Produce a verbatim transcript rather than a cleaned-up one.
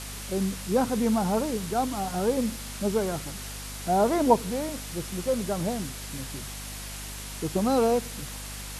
הם יחד עם ההרים, גם ההרים, מה זה יחד? ההרים רוקדים ושמחים גם הם שמחים. זאת אומרת,